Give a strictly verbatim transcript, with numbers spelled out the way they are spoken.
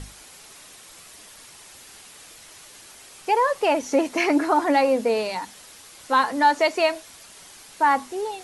Creo que sí tengo la idea. Pa- no sé si es patín.